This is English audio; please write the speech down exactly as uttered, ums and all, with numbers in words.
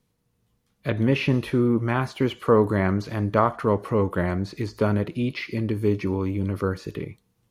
Admission to master's programs and doctoral programs is done at each individual university.